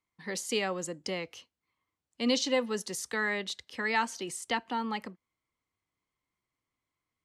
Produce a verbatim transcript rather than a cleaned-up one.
Her C O was a dick. Initiative was discouraged, curiosity stepped on like a